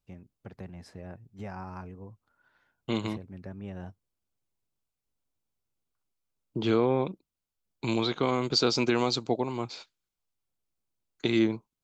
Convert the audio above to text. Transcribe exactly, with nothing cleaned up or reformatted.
quien pertenece a, ya a algo, Ujú. especialmente a mi edad. Yo, música, empecé a sentirme hace poco nomás. Y